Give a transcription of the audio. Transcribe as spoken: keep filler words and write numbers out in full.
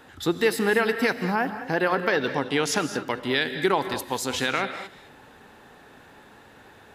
Så det som er realiteten her, her er Arbeiderpartiet og Senterpartiet gratispassasjerer